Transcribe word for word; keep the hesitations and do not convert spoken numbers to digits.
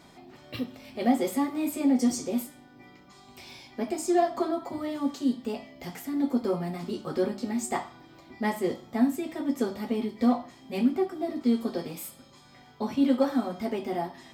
まずさんねん生の女子です。私はこの講演を聞いてたくさんのことを学び驚きました。まず炭水化物を食べると眠たくなるということです。お昼ご飯を食べたら